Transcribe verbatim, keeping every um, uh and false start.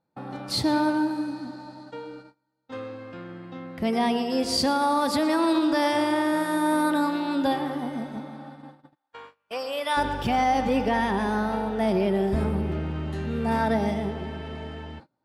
그냥 있어주면 되는데 이렇게 비가 내리는 날에